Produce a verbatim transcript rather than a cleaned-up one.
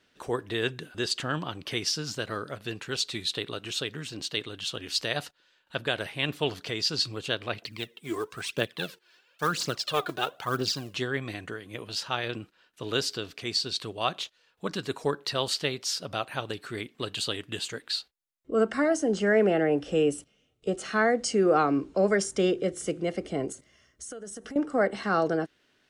Court did this term on cases that are of interest to state legislators and state legislative staff. I've got a handful of cases in which I'd like to get your perspective. First, let's talk about partisan gerrymandering. It was high on the list of cases to watch. What did the court tell states about how they create legislative districts? Well, the partisan gerrymandering case, it's hard to um, overstate its significance. So the Supreme Court held in a